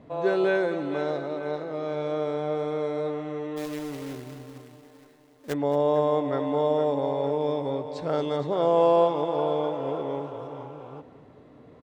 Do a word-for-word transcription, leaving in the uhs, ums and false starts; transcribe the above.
دل من امام ما تنها